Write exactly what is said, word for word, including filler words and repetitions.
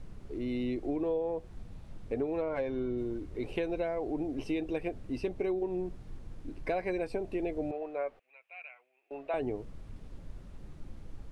y uno en una el, engendra un, el siguiente, y siempre un, cada generación tiene como una, una tara, un, un daño.